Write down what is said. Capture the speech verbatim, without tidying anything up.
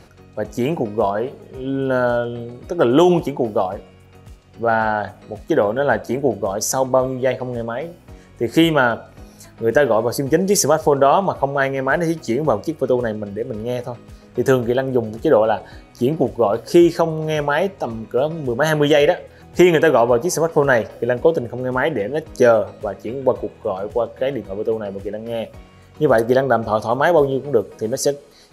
và chuyển cuộc gọi là, tức là luôn chuyển cuộc gọi, và một chế độ nữa là chuyển cuộc gọi sau bao nhiêu giây không nghe máy. Thì khi mà người ta gọi vào sim chính chiếc smartphone đó mà không ai nghe máy, nó chỉ chuyển vào chiếc photo này mình để mình nghe thôi. Thì thường Kỳ Lân dùng chế độ là chuyển cuộc gọi khi không nghe máy tầm cỡ mười mấy hai mươi giây đó. Khi người ta gọi vào chiếc smartphone này, Kỳ Lân cố tình không nghe máy để nó chờ và chuyển qua cuộc gọi qua cái điện thoại photo này mà Kỳ Lân nghe. Như vậy Kỳ Lân đàm thoại thoải mái bao nhiêu cũng được, thì nó sẽ